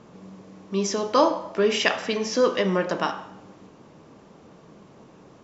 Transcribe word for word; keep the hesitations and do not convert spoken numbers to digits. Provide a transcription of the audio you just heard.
Mee Soto Braised Shark Fin Soup and Murtabak